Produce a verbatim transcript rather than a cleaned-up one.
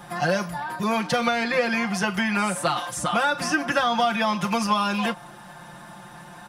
Hele köməkli eləyib bizə bir növ. Sağ ol, sağ ol. Bizim bir tane varyantımız var indi.